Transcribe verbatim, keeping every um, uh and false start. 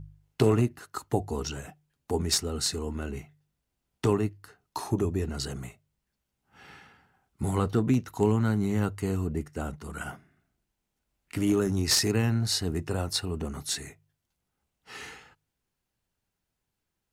Tolik k pokoře, pomyslel si Lomeli. Tolik k chudobě na zemi. Mohla to být kolona nějakého diktátora. Kvílení sirén se vytrácelo do noci.